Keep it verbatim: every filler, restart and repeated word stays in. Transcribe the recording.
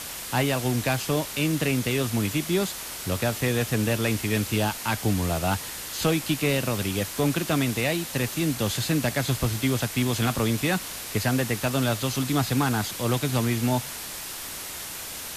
Hay algún caso en treinta y dos municipios, lo que hace descender la incidencia acumulada. Soy Quique Rodríguez. Concretamente hay trescientos sesenta casos positivos activos en la provincia que se han detectado en las dos últimas semanas, o lo que es lo mismo,